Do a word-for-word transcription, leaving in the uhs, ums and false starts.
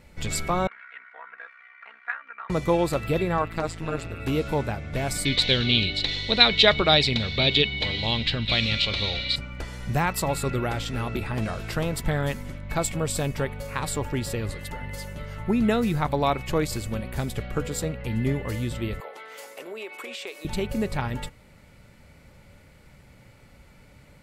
Just fun, informative, and founded on the goals of getting our customers the vehicle that best suits their needs without jeopardizing their budget or long-term financial goals. That's also the rationale behind our transparent, customer-centric, hassle-free sales experience. We know you have a lot of choices when it comes to purchasing a new or used vehicle, and we appreciate you taking the time to